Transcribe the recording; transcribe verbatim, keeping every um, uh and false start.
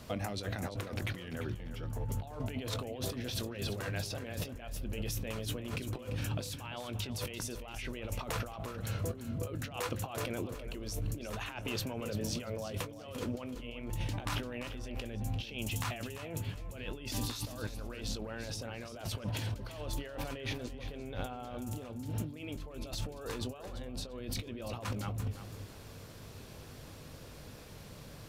And how is that kind of helping out the community and everything in general? Our biggest goal is to just to raise awareness. I mean, I think that's the biggest thing is when you can put a smile on kids' faces. Last year we had a puck dropper who dropped the puck and it looked like it was, you know, the happiest moment of his young life. We know that one game at the arena isn't going to change everything, but at least it's a start and it raises awareness. And I know that's what the Carlos Vieira Foundation is looking, um, you know, leaning towards us for as well. And so it's going to be able to help them out.